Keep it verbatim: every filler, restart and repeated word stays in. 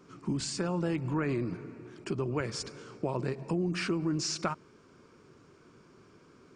who sell their grain to the West while their own children starve.